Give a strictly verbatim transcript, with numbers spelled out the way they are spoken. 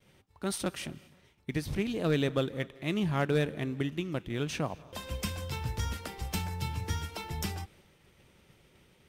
Construction. It is freely available at any hardware and building material shop.